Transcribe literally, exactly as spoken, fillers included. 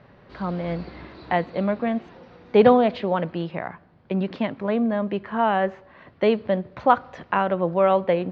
come in as immigrants, they don't actually want to be here. And you can't blame them because they've been plucked out of a world they